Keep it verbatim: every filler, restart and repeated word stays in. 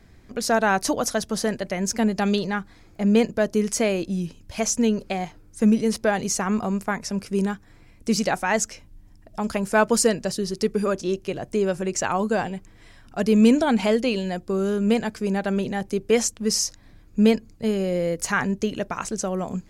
Så er der toogtres procent af danskerne, der mener, at mænd bør deltage i pasning af familiens børn i samme omfang som kvinder. Det vil sige, at der er faktisk omkring fyrre procent, der synes, at det behøver de ikke, eller det er i hvert fald ikke så afgørende. Og det er mindre end halvdelen af både mænd og kvinder, der mener, at det er bedst, hvis mænd øh, tager en del af barselsorloven.